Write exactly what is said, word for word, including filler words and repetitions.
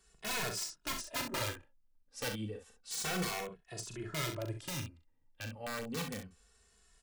As, that's Edward, said Edith, so loud as to be heard by the king, and all knew him.